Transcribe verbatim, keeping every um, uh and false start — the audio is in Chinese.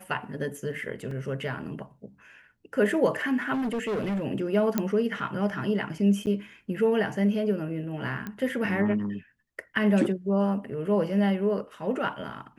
反着的姿势，就是说这样能保护。可是我看他们就是有那种就腰疼，说一躺都要躺一两个星期。你说我两三天就能运动啦，这是不是还是按照就是说，比如说我现在如果好转了，